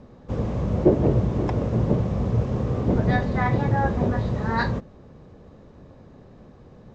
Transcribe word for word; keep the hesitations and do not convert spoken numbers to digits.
ご乗車ありがとうございました。